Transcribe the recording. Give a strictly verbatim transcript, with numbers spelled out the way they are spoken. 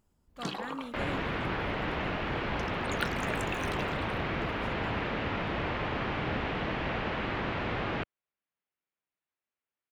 ก่อนหน้านี้ก็